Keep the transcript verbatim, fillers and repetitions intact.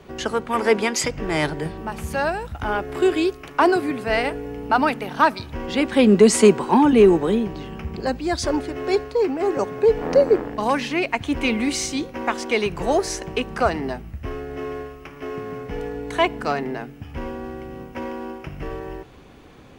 Je reprendrai bien de cette merde. Ma sœur a un prurite anovulvaire. Maman était ravie. J'ai pris une de ces branlées au bridge. La bière, ça me fait péter, mais alors péter. Roger a quitté Lucie parce qu'elle est grosse et conne. Très conne.